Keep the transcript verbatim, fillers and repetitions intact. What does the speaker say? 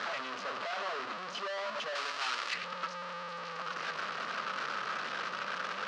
en el cercano edificio Charlemagne.